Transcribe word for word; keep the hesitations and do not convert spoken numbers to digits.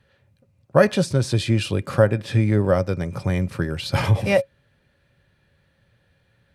Righteousness is usually credited to you rather than claimed for yourself. Yeah.